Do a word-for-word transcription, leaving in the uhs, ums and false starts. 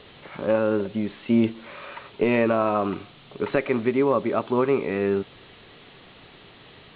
as you see in um, the second video I'll be uploading is